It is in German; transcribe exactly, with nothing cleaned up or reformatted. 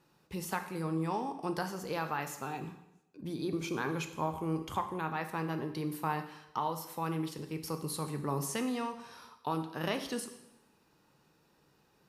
Pessac Léognan und das ist eher Weißwein. Wie eben schon angesprochen, trockener Weißwein dann in dem Fall aus vornehmlich den Rebsorten Sauvignon Blanc Semillon und rechtes